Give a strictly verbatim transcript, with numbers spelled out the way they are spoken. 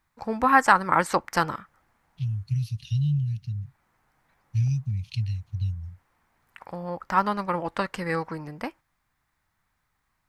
공부하지 않으면 알 수 없잖아. 어, 그래서 단어는 일단 외우고 있긴 해, 그 다음에. 어, 단어는 그럼 어떻게 외우고 있는데?